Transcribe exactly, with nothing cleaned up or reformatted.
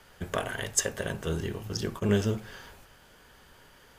para etcétera. Entonces digo, pues yo con eso